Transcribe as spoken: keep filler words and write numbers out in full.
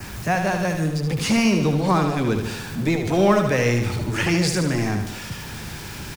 That, that, that became the one who would be born a babe, raised a man,